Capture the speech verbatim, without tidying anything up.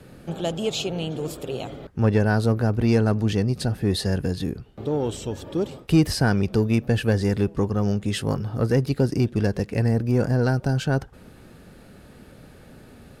Clădiri și în industrie. Magyarázza Gabriela Buzsenica főszervező. Két számítógépes vezérlőprogramunk is van. Az egyik az épületek energiaellátását,